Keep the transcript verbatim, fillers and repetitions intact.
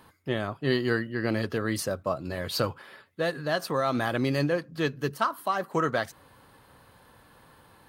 you know, you're you're, you're going to hit the reset button there. So that that's where I'm at. I mean, and the the, the top five quarterbacks